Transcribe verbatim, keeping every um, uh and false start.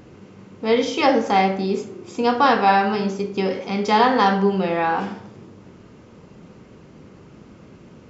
Registry of Societies Singapore Environment Institute and Jalan Labu Merah